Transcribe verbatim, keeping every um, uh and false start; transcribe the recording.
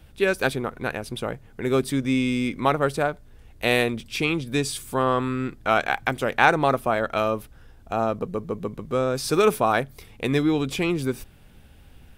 just, actually not, not S, I'm sorry. We're going to go to the modifiers tab and change this from, uh, I'm sorry, add a modifier of uh, b -b -b -b -b -b solidify, and then we will change the th